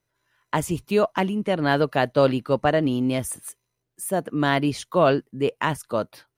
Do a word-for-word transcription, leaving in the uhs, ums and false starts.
Asistió al internado católico para niñas Saint Mary's School de Ascot.